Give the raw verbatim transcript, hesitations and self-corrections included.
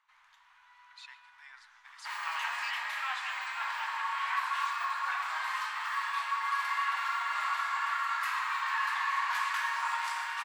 şeklinde yazılıyor.